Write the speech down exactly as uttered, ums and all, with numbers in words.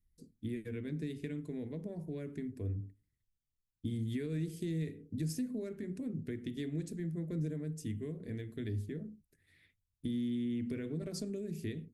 Y de repente dijeron como, vamos a jugar ping-pong. Y yo dije, yo sé jugar ping-pong, practiqué mucho ping-pong cuando era más chico en el colegio. Y por alguna razón lo dejé.